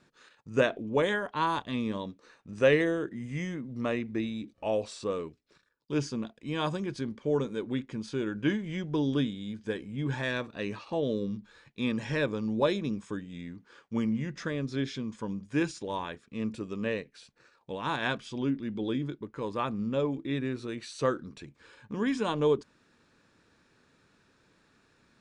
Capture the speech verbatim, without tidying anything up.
that where I am, there you may be also. Listen, you know, I think it's important that we consider, do you believe that you have a home in heaven waiting for you when you transition from this life into the next? Well, I absolutely believe it because I know it is a certainty. And the reason I know it's